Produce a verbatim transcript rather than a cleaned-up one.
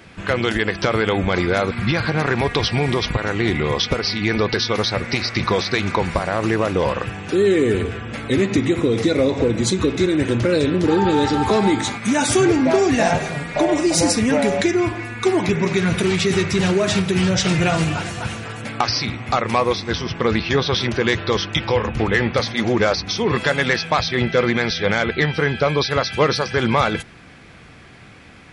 Buscando el bienestar de la humanidad, viajan a remotos mundos paralelos, persiguiendo tesoros artísticos de incomparable valor. Eh, en este kiosco de Tierra doscientos cuarenta y cinco tienen ejemplares del número uno de Action Comics. Y a solo un dólar. ¿Cómo dice el señor kiosquero? ¿Cómo que porque nuestro billete tiene a Washington y no a James Brown? Así, armados de sus prodigiosos intelectos y corpulentas figuras, surcan el espacio interdimensional enfrentándose a las fuerzas del mal